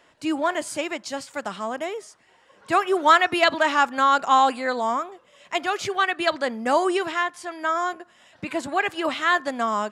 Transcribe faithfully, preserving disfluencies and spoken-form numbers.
Do you want to save it just for the holidays? Don't you want to be able to have nog all year long? And don't you want to be able to know you've had some nog? Because what if you had the nog